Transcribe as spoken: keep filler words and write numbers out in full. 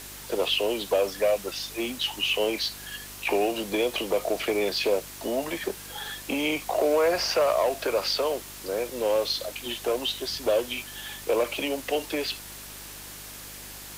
alterações baseadas em discussões que houve dentro da conferência pública, e com essa alteração, né, nós acreditamos que a cidade ela cria um ponto